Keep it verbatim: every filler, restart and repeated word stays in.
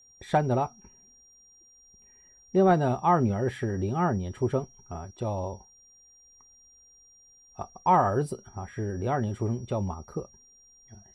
山德拉。另外呢，二女儿是零二年出生啊，叫啊二儿子啊是零二年出生，叫马克啊，